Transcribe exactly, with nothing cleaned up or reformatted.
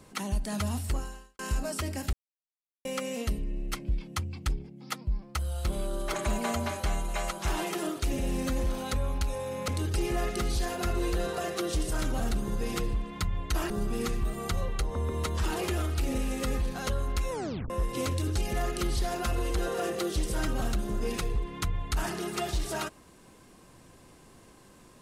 Kala tabafwa bose ka